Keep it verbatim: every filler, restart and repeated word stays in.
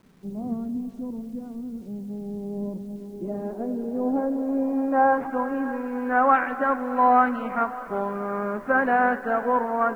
الله ترجع الأمور. يا أيها الناس إن وعد الله حق فلا تغرن